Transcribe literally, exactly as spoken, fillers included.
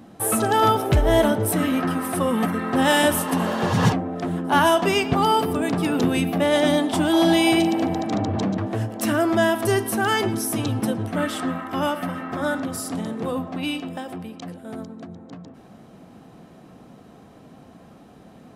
So that I'll take you for the last time. I'll be over you eventually. Time after time you seem to brush me off. I understand what we have become.